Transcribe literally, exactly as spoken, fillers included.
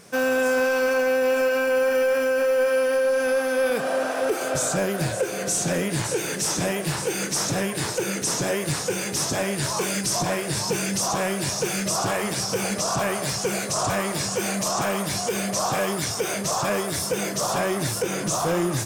Saint, saint, saint, saint, saint, saint, saint, saint, saint, saint, saint, saint, saint, saint, saint, saint, saint.